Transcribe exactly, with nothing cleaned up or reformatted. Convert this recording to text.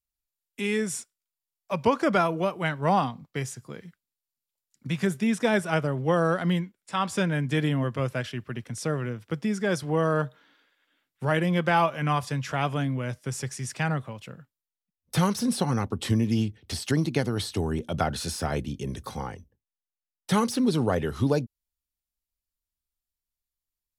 is a book about what went wrong, basically. Because these guys either were, I mean, Thompson and Didion were both actually pretty conservative, but these guys were writing about and often traveling with the sixties counterculture. Thompson saw an opportunity to string together a story about a society in decline. Thompson was a writer who, like